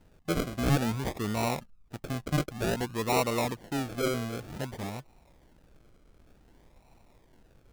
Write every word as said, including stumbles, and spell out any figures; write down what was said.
This is modern history now. You can talk about it without a lot of things in the headline.